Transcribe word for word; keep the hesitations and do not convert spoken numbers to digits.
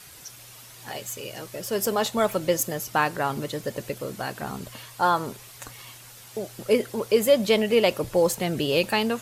I see. Okay. So it's a much more of a business background, which is the typical background. Um, w- is, is it generally like a post M B A kind of